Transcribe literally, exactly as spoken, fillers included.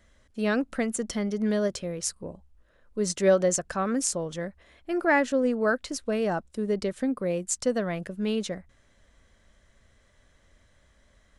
The young prince attended military school, was drilled as a common soldier, and gradually worked his way up through the different grades to the rank of major.